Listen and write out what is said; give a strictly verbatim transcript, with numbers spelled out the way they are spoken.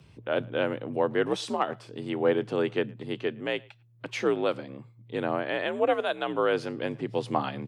I, I mean, Warbeard was smart. He waited till he could he could make a true living, you know, and, and whatever that number is in, in people's minds.